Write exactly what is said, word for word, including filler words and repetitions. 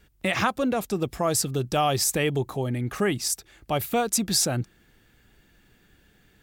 It happened after the price of the D A I stablecoin increased by thirty percent